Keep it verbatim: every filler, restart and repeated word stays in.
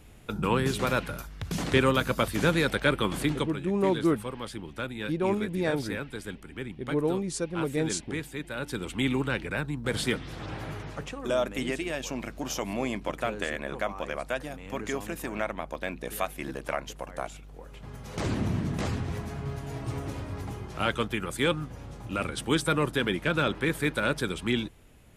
No es barata, pero la capacidad de atacar con cinco proyectiles de forma simultánea y retirarse antes del primer impacto hace del P Z H dos mil una gran inversión. La artillería es un recurso muy importante en el campo de batalla porque ofrece un arma potente fácil de transportar. A continuación, la respuesta norteamericana al P Z H dos mil